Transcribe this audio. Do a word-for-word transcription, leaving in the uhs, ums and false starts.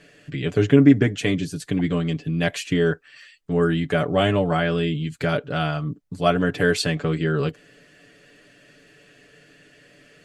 be. If there's going to be big changes, it's going to be going into next year, where you got Ryan O'Reilly, you've got um, Vladimir Tarasenko here. Like,